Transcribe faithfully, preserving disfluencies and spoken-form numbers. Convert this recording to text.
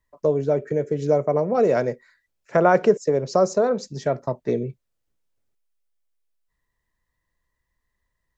baklavacılar, künefeciler falan var ya hani felaket severim. Sen sever misin dışarı tatlı yemeği?